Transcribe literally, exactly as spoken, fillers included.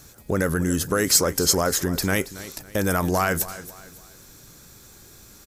whenever news breaks, like this live stream tonight, and then I'm live